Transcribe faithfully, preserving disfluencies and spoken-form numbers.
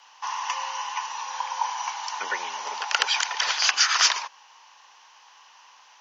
I'm bringing you a little bit closer to this.